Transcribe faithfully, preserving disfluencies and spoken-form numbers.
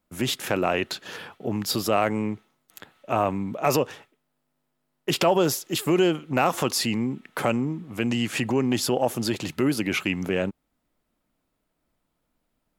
Gewicht verleiht, um zu sagen, ähm, also ich glaube, es, ich würde nachvollziehen können, wenn die Figuren nicht so offensichtlich böse geschrieben wären.